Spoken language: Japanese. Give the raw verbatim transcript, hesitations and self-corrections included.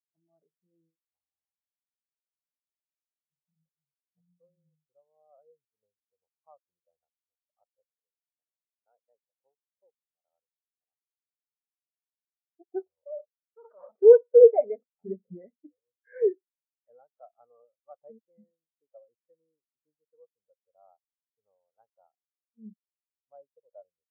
あんまりそういう、なんかそういうフラワーアレンジメントのパークみたいなのってあったりするんですかね。な、ないか、陶陶器ならあるのかな。なんか、教室みたいなやつですね。えなんか、あの、まあ、体験っていうか、一緒に一日過ごすんだったら、その、なんか、うん、前行ったことあるんです